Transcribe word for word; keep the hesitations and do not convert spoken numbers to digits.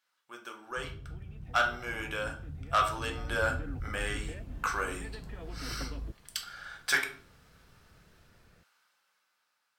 with the rape and murder of Linda May Craig. To